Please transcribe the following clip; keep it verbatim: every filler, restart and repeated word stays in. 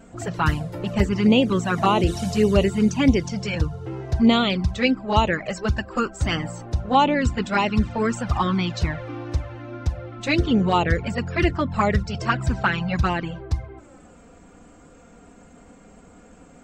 detoxifying because it enables our body to do what is intended to do. nine. Drink water is what the quote says. Water is the driving force of all nature. Drinking water is a critical part of detoxifying your body.